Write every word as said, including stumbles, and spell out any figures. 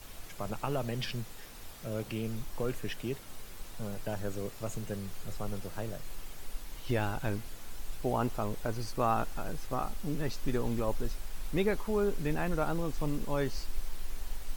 Spanne aller Menschen äh, gehen, Goldfisch geht. Äh, daher so, was sind denn, was waren denn so Highlights? Ja, also wo anfangen? Also es war, es war echt wieder unglaublich. Mega cool, den einen oder anderen von euch